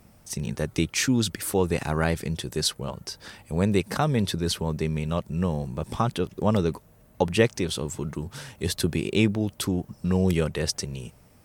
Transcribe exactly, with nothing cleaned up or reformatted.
that they choose before they arrive into this world. And when they come into this world, they may not know. But part of one of the objectives of Voodoo is to be able to know your destiny,